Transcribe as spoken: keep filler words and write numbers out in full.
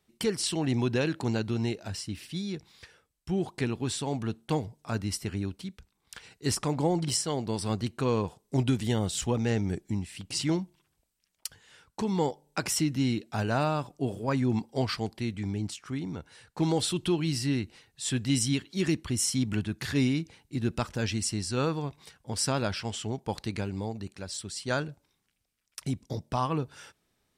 quels sont les modèles qu'on a donnés à ces filles pour qu'elles ressemblent tant à des stéréotypes? Est-ce qu'en grandissant dans un décor, on devient soi-même une fiction? Comment accéder à l'art, au royaume enchanté du mainstream? Comment s'autoriser ce désir irrépressible de créer et de partager ses œuvres? En ça, la chanson porte également des classes sociales et on parle